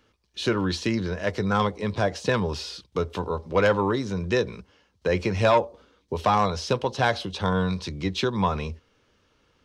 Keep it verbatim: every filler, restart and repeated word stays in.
should have received an economic impact stimulus, but for whatever reason didn't. They can help with filing a simple tax return to get your money.